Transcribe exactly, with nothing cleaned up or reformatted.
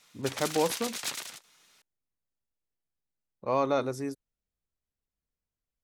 بتحبه اصلا؟ اه لا، لذيذ.